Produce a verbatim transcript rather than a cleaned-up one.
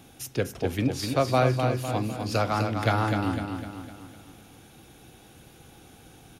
der Provinzverwalter von Sarangani.